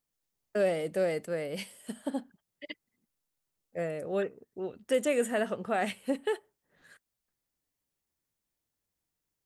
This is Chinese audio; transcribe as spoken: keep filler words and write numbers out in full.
对对对，对我我对这个猜的很快。